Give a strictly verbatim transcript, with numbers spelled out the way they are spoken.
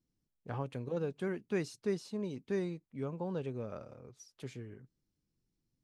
然后整个的就是对对心理对员工的这个就是